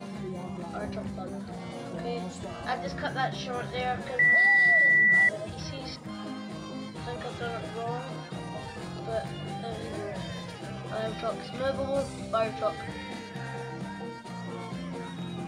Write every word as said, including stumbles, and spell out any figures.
Okay, I've just cut that short there because P Cs think I've done it wrong, but um, Fire Truck's movable, Fire Truck.